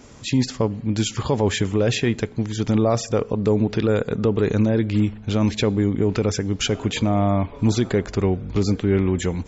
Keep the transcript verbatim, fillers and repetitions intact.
dzieciństwa, gdyż wychował się w lesie i tak mówi, że ten las oddał mu tyle dobrej energii, że on chciałby ją teraz jakby przekuć na muzykę, którą prezentuje ludziom.